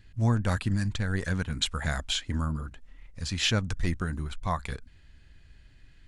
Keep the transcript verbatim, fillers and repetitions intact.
"More documentary evidence, perhaps," he murmured, as he shoved the paper into his pocket.